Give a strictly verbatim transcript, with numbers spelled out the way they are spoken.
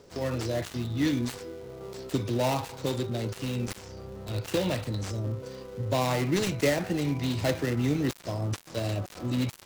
is actually used to block COVID nineteen uh, kill mechanism by really dampening the hyperimmune response that leads